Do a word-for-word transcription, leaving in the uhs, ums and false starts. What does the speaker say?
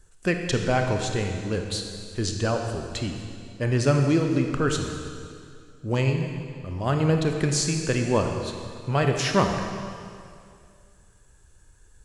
thick tobacco-stained lips, his doubtful teeth, and his unwieldy person. Wayne, a monument of conceit that he was, might have shrunk